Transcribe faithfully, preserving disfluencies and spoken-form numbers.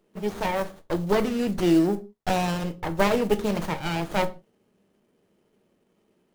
yourself, what do you do, and why you became a uh, self